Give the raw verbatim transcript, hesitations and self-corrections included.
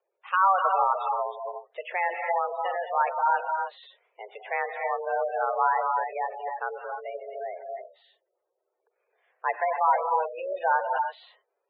power of the gospel to transform sinners like us and to transform those in our lives that are yet to come to a saving grace. I pray, Father, you will use us